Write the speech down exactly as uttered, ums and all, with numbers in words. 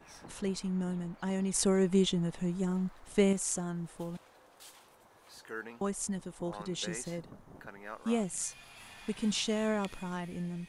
A fleeting moment, I only saw a vision of her young, fair son falling. Skirting. Voice never faltered as she said, cutting out yes, we can share our pride in them.